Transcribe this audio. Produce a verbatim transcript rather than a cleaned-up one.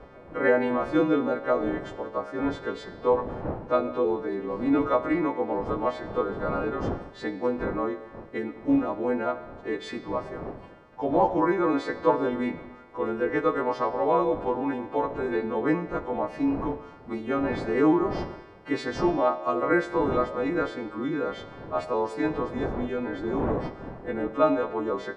Reanimación del mercado y exportaciones que el sector, tanto del ovino caprino como los demás sectores ganaderos, se encuentren hoy en una buena eh, situación. Como ha ocurrido en el sector del vino, con el decreto que hemos aprobado por un importe de noventa coma cinco millones de euros, que se suma al resto de las medidas incluidas hasta doscientos diez millones de euros en el plan de apoyo al sector.